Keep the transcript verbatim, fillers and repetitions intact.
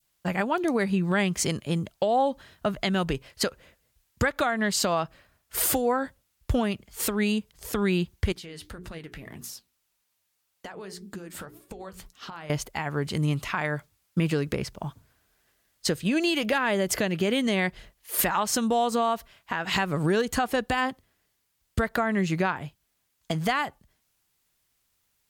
Like, I wonder where he ranks in, in all of M L B. So Brett Gardner saw four point three three pitches per plate appearance. That was good for fourth highest average in the entire Major League Baseball. So if you need a guy that's going to get in there, foul some balls off, have, have a really tough at bat, Brett Gardner's your guy. And that